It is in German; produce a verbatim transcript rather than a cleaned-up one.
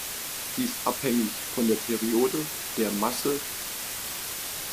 Sie ist abhängig von der Periode, der Masse